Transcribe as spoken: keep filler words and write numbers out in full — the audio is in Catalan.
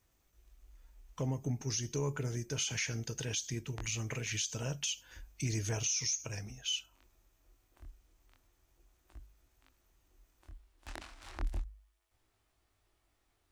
Com a compositor acredita seixanta-tres títols enregistrats i diversos premis.